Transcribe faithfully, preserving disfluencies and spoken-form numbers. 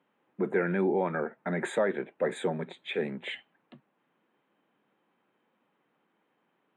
with their new owner and excited by so much change.